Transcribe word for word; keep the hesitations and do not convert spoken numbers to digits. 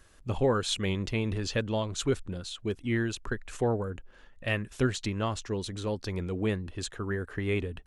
The horse maintained his headlong swiftness, with ears pricked forward, and thirsty nostrils exulting in the wind his career created.